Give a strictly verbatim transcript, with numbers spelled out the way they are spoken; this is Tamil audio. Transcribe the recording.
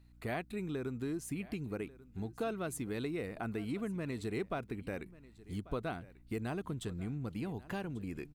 கேட்டரிங்ல இருந்து சீட்டிங் வரை முக்கால்வாசி வேலைய அந்த ஈவென்ட் மேனேஜரே பார்த்துக்கிட்டாரு. இப்ப தான் என்னால கொஞ்சம் நிம்மதியா உட்கார முடியுது.